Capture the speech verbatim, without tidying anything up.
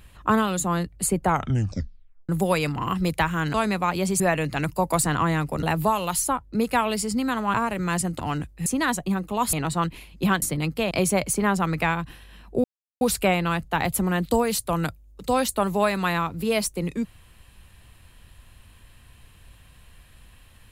analysoin sitä niin kuin voimaa, mitä hän toimiva ja siis hyödyntänyt koko sen ajan, kun olen vallassa, mikä oli siis nimenomaan äärimmäisen on sinänsä ihan klassinen, se on ihan sininen keino. Ei se sinänsä ole mikään uusi keino, että, että semmoinen toiston, toiston voima ja viestin y-